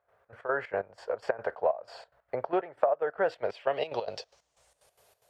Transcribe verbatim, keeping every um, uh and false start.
versions of Santa Claus, including Father Christmas from England.